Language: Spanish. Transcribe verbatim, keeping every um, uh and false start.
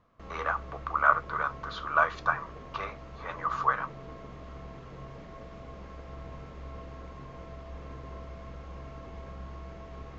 Era popular durante su lifetime. ¡Qué genio fuera!